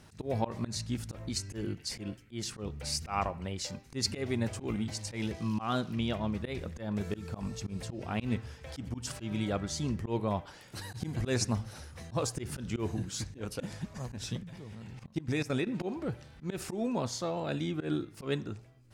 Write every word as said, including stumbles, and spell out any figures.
store hold, men skifter i stedet til Israel Startup Nation. Det skal vi naturligvis tale meget mere om i dag, og dermed velkommen til mine to egne kibbutz-frivillige appelsinplukkere, Kim Plesner og Stefan Djurhus. Kim Plesner lidt en bombe med Froome, og så alligevel forventet.